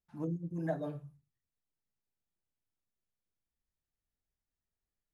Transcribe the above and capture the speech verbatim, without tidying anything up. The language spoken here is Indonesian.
Gunung Bunda, Bang.